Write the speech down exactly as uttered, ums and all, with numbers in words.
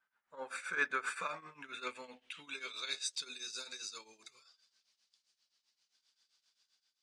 En fait de femme, nous avons tous les restes les uns des autres.